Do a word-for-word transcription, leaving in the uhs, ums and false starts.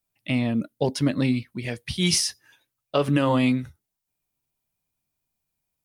And ultimately, we have peace of knowing